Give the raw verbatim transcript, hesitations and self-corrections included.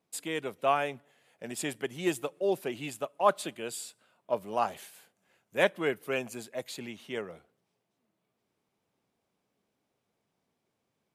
scared of dying. And he says, but he is the author, he's the archegos of life. That word, friends, is actually hero.